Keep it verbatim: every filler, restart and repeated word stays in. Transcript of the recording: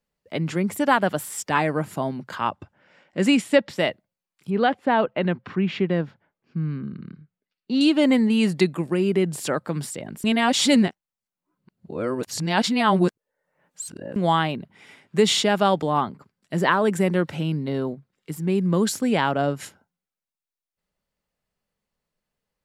and drinks it out of a styrofoam cup. As he sips it, he lets out an appreciative hmm. Even in these degraded circumstances. We're snatching out with wine. This Cheval Blanc, as Alexander Payne knew, is made mostly out of